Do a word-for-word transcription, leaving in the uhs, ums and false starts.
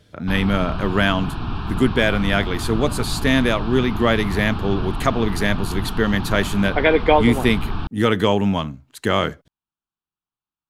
NEMA around the good, bad and the ugly. So what's a standout, really great example or a couple of examples of experimentation that I got a golden you one. think you got a golden one? Let's go.